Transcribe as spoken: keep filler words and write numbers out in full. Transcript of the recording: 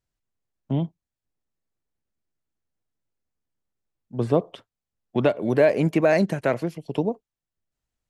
مم. بالظبط. وده وده انت بقى انت هتعرفيه في الخطوبه.